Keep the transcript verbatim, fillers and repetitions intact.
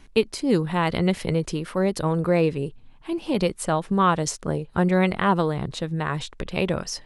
It too had an affinity for its own gravy, and hid itself modestly under an avalanche of mashed potatoes.